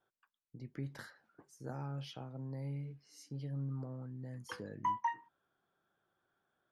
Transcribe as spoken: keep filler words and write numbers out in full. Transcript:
Des prêtres acharnés cirent mon linceul.